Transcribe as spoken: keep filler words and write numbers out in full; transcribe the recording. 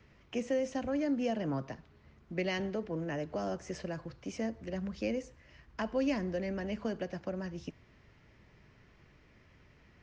que se desarrollan vía remota, velando por un adecuado acceso a la justicia de las mujeres, apoyando en el manejo de plataformas digitales